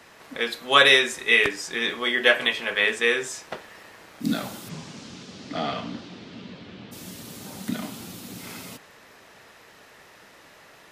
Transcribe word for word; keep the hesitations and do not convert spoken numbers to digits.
It's what is is. What your definition of is is? No. Um. No.